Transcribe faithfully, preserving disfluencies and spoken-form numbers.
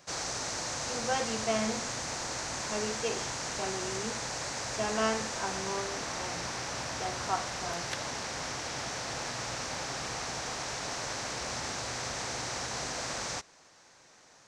Civil Defence Heritage Gallery, Jalan Angklong and Draycott Drive.